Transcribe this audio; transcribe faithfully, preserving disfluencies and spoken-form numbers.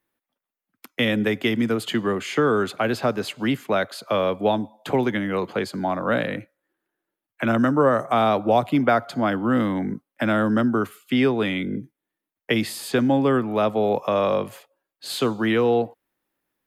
and they gave me those two brochures, I just had this reflex of, well, I'm totally going to go to a place in Monterey. And I remember uh, walking back to my room, and I remember feeling a similar level of surreal